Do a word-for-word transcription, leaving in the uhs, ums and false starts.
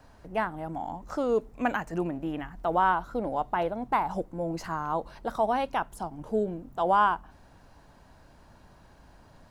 อย่างเลยหมอคือมันอาจจะดูเหมือนดีนะแต่ว่าคือหนูว่าไปตั้งแต่หกโมงเช้าแล้วเขาก็ให้กลับสองทุ่มแต่ว่า